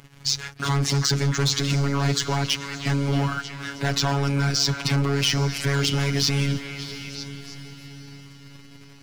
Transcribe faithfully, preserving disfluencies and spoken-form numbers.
conflicts of interest to Human Rights Watch, and more. That's all in the September issue of Fairs magazine.